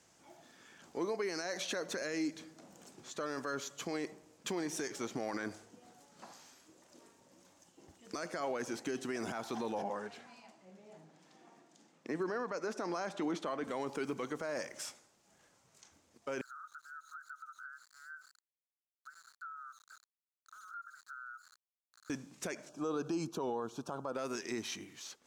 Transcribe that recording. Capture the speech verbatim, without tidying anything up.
We're going to be in Acts chapter eight, starting in verse twenty, twenty-six this morning. Like always, it's good to be in the house of the Lord. Amen. And if you remember about this time last year, we started going through the book of Acts. But to take little detours to talk about other issues.